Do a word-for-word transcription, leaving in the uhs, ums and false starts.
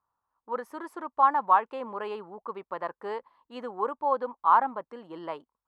ஒரு சுறுசுறுப்பான வாழ்க்கை முறையை ஊக்குவிப்பதற்கு இது ஒருபோதும் ஆரம்பத்தில் இல்லை.